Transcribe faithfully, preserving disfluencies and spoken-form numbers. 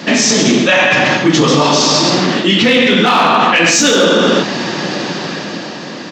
and saved that which was lost. He came to love and serve